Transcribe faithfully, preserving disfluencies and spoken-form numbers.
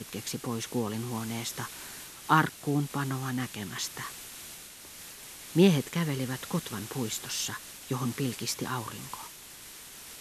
hetkeksi pois kuolinhuoneesta, arkkuun panoa näkemästä. Miehet kävelivät Kotvan puistossa, johon pilkisti aurinko.